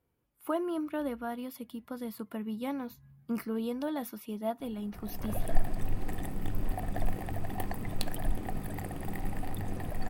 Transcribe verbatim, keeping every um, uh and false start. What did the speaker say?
Fue miembro de varios equipos de supervillanos, incluyendo la Sociedad de la Injusticia.